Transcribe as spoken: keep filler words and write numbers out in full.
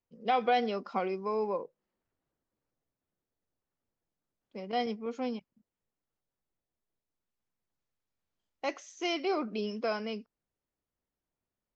要不然你就考虑 vivo。对，但你不是说你 X C 六零的那个